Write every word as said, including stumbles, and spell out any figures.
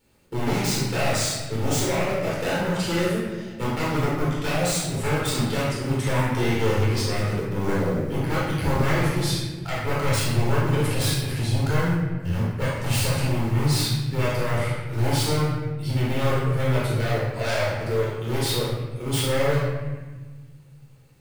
Een mensen thuis een boswaterpartij moet geven, een andere ook thuis bijvoorbeeld zijn kat moet gaan tegen gesluitende boeren. Ik ga, ik ga daar even, ook als je bijvoorbeeld even, even zien kan, ja. Wat die stad in de mens, die had daar lossen, ging meer van dat we wel, de losse, losse waren.